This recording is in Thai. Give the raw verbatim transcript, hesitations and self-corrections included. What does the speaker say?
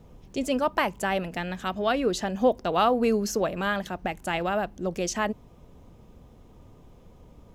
จริงๆก็แปลกใจเหมือนกันนะคะเพราะว่าอยู่ชั้นหกแต่ว่าวิวสวยมากเลยค่ะแปลกใจว่าแบบโลเคชั่น